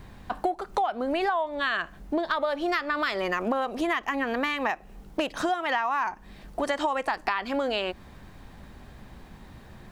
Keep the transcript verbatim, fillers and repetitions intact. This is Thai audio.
กูก็กดมึงไม่ลงอ่ะมึงเอาเบอร์พี่นัทมาใหม่เลยนะเบอร์พี่นัทอันนั้นแม่งแบบปิดเครื่องไปแล้วอ่ะกูจะโทรไปจัดการให้มึงเอง